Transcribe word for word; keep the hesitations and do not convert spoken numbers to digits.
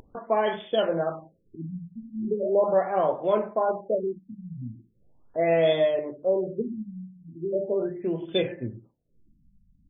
five seven up, number else, one five seven, and, and this is two fifty.